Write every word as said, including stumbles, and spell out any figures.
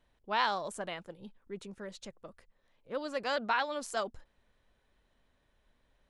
Well, said Anthony, reaching for his checkbook, it was a good bilin' of soap.